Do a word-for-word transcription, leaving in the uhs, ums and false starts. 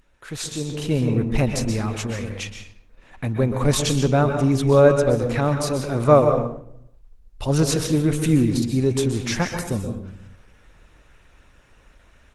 Christian king repent the outrage, and when questioned about these words by the Count of Avaux, positively refused either to retract them